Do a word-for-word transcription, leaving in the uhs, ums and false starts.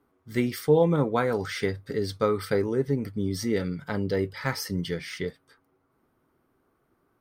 The former whale ship is both a living museum and a passenger ship.